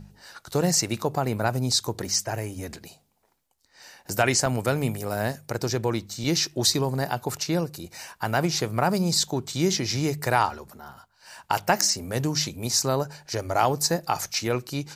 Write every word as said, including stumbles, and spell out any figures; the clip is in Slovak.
ktoré si vykopali mravenisko pri Starej Jedli. Zdali sa mu veľmi milé, pretože boli tiež usilovné ako včielky a navyše v mravenisku tiež žije kráľovná. A tak si Medúšik myslel, že mravce a včielky